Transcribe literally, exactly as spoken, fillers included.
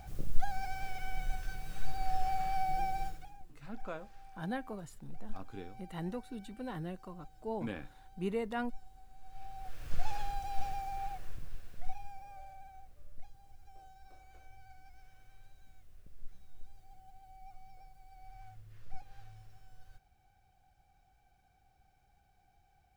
할까요? 안 할 것 같습니다. 아, 그래요? 단독 수집은 안 할 것 같고 네. 미래당